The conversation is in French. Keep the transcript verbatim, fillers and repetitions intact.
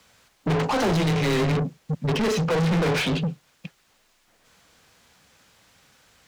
Mais pourquoi t'as dit les... Mais quelle c'est pas le film d'action?